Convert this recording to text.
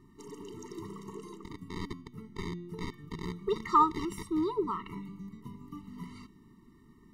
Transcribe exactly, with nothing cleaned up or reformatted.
We call this Newater.